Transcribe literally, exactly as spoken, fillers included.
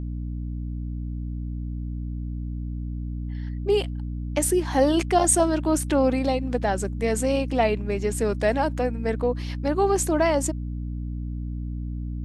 नहीं, ऐसी हल्का सा मेरे को स्टोरी लाइन बता सकते हैं ऐसे एक लाइन में जैसे होता है ना, तो मेरे को मेरे को बस थोड़ा ऐसे